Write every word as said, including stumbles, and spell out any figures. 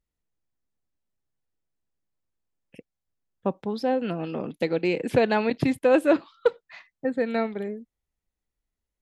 Papusas, no, no tengo ni... Suena muy chistoso ese nombre.